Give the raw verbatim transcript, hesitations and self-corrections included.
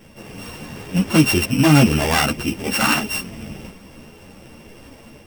It places mud in a lot of people's eyes.